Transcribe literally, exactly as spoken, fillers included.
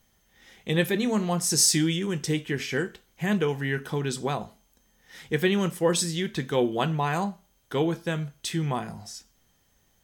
And if anyone wants to sue you and take your shirt, hand over your coat as well. If anyone forces you to go one mile, go with them two miles.